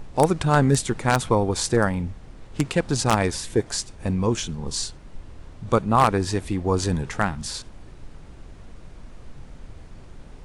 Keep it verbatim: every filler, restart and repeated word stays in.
All the time Mister Caswell was staring, he kept his eyes fixed and motionless, but not as if he was in a trance.